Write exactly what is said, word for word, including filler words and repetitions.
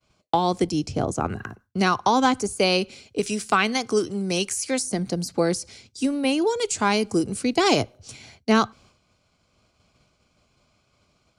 all the details on that. Now, all that to say, if you find that gluten makes your symptoms worse, you may want to try a gluten-free diet. Now,